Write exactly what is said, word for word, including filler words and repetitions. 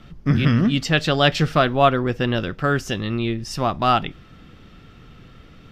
Mm-hmm. You, you touch electrified water with another person and you swap body.